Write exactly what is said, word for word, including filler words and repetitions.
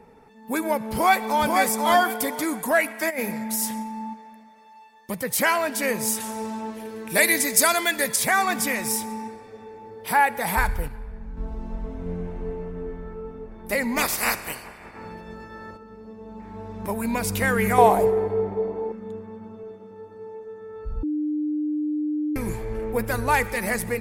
We were put on put this on earth to do great things. But the challenges, ladies and gentlemen, the challenges had to happen. They must happen. But we must carry on. With a life that has been